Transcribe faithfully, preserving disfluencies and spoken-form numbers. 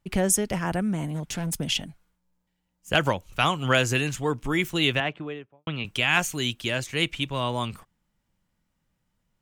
because it had a manual transmission. Several Fountain residents were briefly evacuated following a gas leak yesterday. People along